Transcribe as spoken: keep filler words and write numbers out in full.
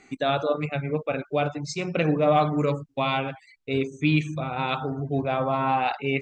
invitaba a todos mis amigos para el cuarto y siempre jugaba God of War, eh, FIFA, ju- jugaba eh,